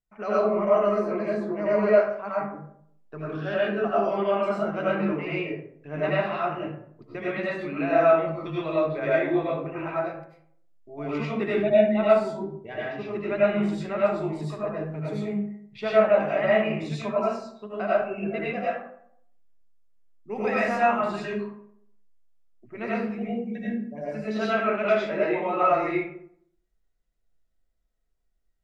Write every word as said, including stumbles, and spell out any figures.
لأول مرة لسه وناس أغنية وهي بتضحك. أنت متخيل إن أنت أول مرة مثلا تغني الأغنية تغنيها في حفلة قدام الناس كلها، ممكن تغلط بعيوبك وكل حاجة، وشفت الفن نفسه، يعني شفت الفن الموسيقي نفسه والموسيقى بتاعت أم كلثوم شغل أغاني موسيقى بس صوت قبل ما تبدأ ربع ساعة موسيقى. وفي ناس كتير ممكن تحسسني شغل الرش القديم والله العظيم.